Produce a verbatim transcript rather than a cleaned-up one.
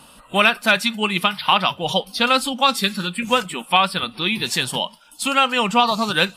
果然，在经过了一番查找过后，前来搜刮钱财的军官就发现了得意的线索。虽然没有抓到他的人，